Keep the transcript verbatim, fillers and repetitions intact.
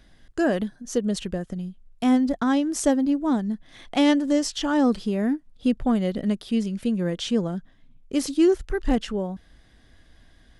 "Good," said Mister Bethany. "And I'm seventy-one, and this child here," he pointed an accusing finger at Sheila, "is youth perpetual."